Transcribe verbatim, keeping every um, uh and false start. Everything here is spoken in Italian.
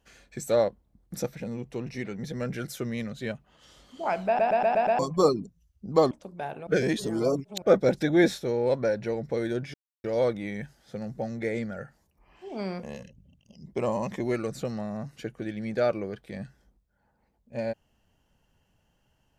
Si sta, sta facendo tutto il giro, mi sembra un gelsomino, sia. Dai, be be be be Oh, bello, bello. molto bello. Beh, hai visto Vediamo. quello? Poi a parte questo, vabbè, gioco un po' ai videogiochi, sono un po' un gamer. Mm. Eh, però anche quello, insomma, cerco di limitarlo perché è